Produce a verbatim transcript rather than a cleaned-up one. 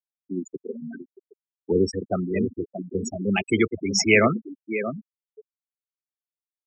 Puede ser también que están pensando en aquello que te hicieron, hicieron